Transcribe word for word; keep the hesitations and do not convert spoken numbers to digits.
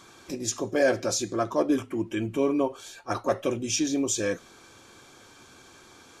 Di scoperta si placò del tutto intorno al quattordicesimo secolo.